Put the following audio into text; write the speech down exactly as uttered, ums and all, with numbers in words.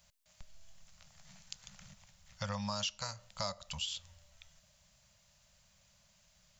Ромашка, кактус.